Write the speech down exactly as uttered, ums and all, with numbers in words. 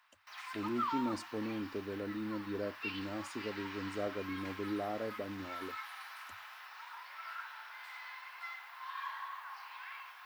Fu l'ultimo esponente della linea diretta e dinastica dei Gonzaga di Novellara e Bagnolo.